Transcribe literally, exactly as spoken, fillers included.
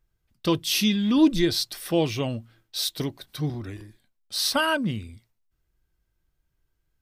to ci ludzie stworzą struktury. Sami.